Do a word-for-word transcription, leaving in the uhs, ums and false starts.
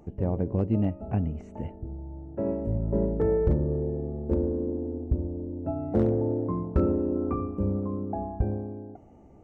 Te ove godine, a niste.